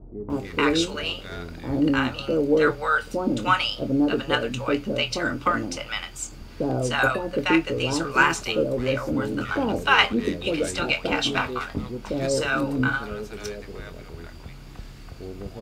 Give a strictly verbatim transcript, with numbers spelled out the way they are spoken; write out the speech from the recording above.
Actually, I mean, they're worth twenty of another toy that they tear apart in ten minutes. So, the fact that these are lasting, they are worth the money. But, you can still get cash back on it. So, um...